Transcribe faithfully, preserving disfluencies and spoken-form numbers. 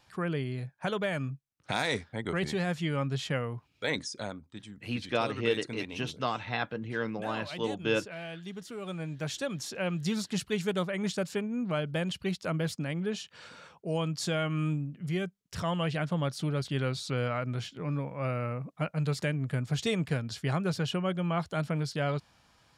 Really. Hello, Ben. Hi. Hi, Gopi. Great to have you on the show. Thanks. Um, did you, He's did you got hit. It, it just not happened here in the no, last I little didn't. bit. Äh, liebe Zuhörerinnen, das stimmt. Ähm, dieses Gespräch wird auf Englisch stattfinden, weil Ben spricht am besten Englisch. Und ähm, wir trauen euch einfach mal zu, dass ihr das äh, understanden könnt, verstehen könnt. Wir haben das ja schon mal gemacht, Anfang des Jahres.